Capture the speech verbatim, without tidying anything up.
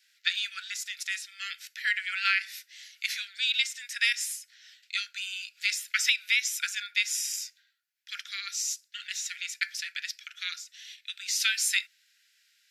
that you are listening to this month, period of your life. If you're re-listening to this, it'll be this, I say this as in this podcast, not necessarily this episode, but this podcast, it'll be so sick.